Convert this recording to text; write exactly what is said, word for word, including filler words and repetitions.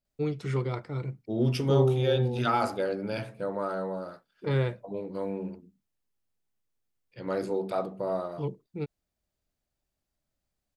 muito jogar, cara. O último é o que é de O, Asgard, né? Que é uma, é uma, é, é um, é um- é mais voltado para o-